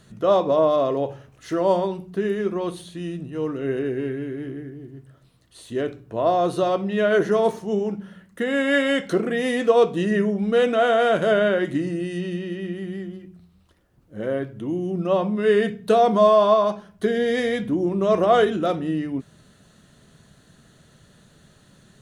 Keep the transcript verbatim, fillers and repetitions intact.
davalo chanter rossignoler. Siet pas a miege o fun che crido Diu me neghi, ed una metta ma te d'una rai la miu.